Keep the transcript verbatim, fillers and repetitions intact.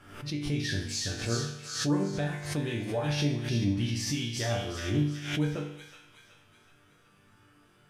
Education Center wrote back from a Washington, D C gathering with a